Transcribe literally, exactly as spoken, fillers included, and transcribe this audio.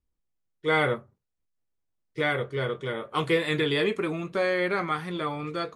Claro, claro, claro, claro. Aunque en realidad mi pregunta era más en la onda